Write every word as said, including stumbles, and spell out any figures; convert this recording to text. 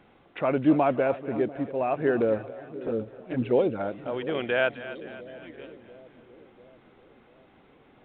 try to do my best to get people out here to, to enjoy that. How we doing, Dad?